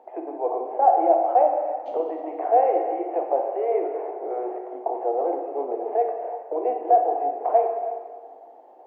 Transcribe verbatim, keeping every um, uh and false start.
se déploie comme ça, et après, dans des décrets, essayer de faire passer euh, ce qui concernerait le syndrome de même sexe, on est là dans une vraie